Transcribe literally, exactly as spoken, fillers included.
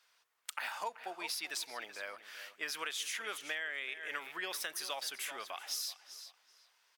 I hope what we see this morning, though, is what is true of Mary in a real sense is also true of us.